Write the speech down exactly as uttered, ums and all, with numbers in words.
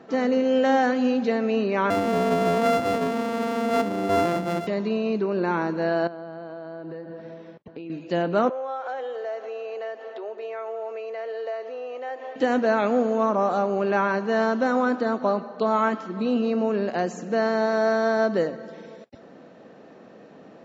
لله جميعا شديد العذاب إذ تبرأ الذين اتبعوا من الذين اتبعوا ورأوا العذاب وتقطعت بهم الأسباب